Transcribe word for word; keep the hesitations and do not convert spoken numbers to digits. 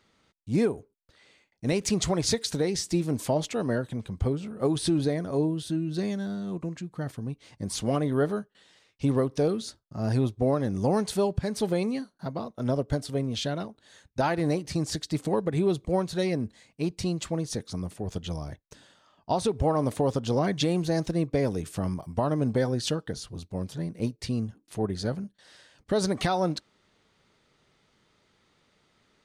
You. In eighteen twenty-six today, Stephen Foster, American composer, Oh Susanna, Oh Susanna, oh, don't you cry for me, and Swanee River. He wrote those. Uh, he was born in Lawrenceville, Pennsylvania. How about another Pennsylvania shout out? Died in eighteen sixty-four, but he was born today in eighteen twenty-six on the fourth of July. Also born on the fourth of July, James Anthony Bailey from Barnum and Bailey Circus was born today in eighteen forty-seven. President Callan